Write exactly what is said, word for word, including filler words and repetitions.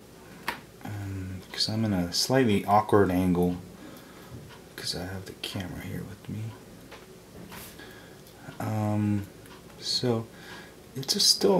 Because I'm in a slightly awkward angle because I have the camera here with me. Um, so it's a still